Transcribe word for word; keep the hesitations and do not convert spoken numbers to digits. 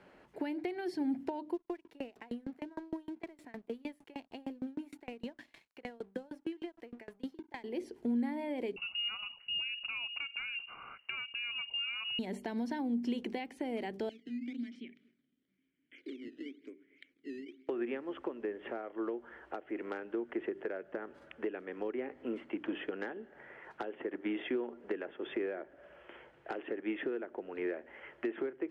Cuéntenos un poco porque hay un tema muy interesante y es que el ministerio creó dos bibliotecas digitales, una de derecho. Estamos a un clic de acceder a toda la información. En efecto, podríamos condensarlo afirmando que se trata de la memoria institucional al servicio de la sociedad, al servicio de la comunidad, de suerte